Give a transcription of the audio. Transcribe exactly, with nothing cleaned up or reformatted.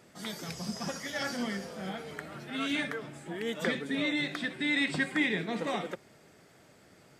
Три, четыре, четыре, четыре. Ну что?